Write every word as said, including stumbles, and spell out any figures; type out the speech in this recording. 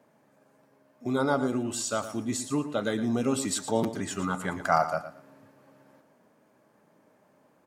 Una nave russa fu distrutta dai numerosi scontri su una fiancata.